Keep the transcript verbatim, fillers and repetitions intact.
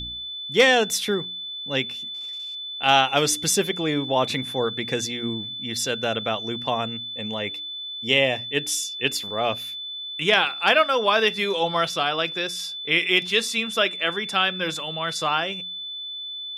Yeah, that's true. Like, uh, I was specifically watching for it because you you said that about Lupin, and like, yeah, it's it's rough. Yeah, I don't know why they do Omar Sy like this. It, it just seems like every time there's Omar Sy,